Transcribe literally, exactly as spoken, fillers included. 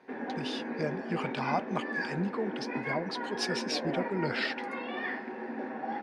Dadurch werden ihre Daten nach Beendigung des Bewerbungsprozesses wieder gelöscht.